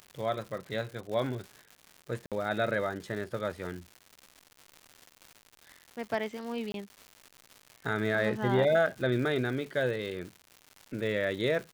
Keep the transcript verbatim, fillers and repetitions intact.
todas las partidas que jugamos, pues te voy a dar la revancha en esta ocasión. Me parece muy bien. Ah, mira, eh, Vamos a... sería la misma dinámica de, de ayer,